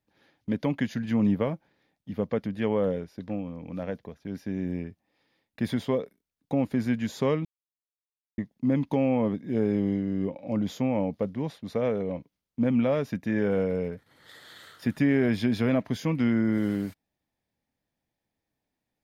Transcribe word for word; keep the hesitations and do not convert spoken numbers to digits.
Mais tant que tu le dis, on y va, il ne va pas te dire, ouais, c'est bon, on arrête, quoi. C'est, c'est... Que ce soit quand on faisait du sol, même quand euh, en leçon, en pas d'ours, tout ça, euh, même là, c'était, euh, c'était, j'avais l'impression de,